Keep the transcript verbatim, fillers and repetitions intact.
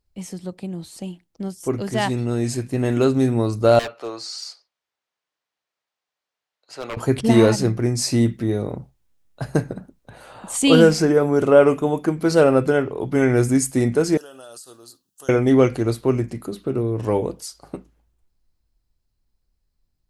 Eso es lo que no sé. No, s- o Porque sea, si uno dice tienen los mismos datos, son objetivas en claro, principio. O sea, sí, sería muy raro como que empezaran a tener opiniones distintas y de la nada solo fueran igual que los políticos, pero robots.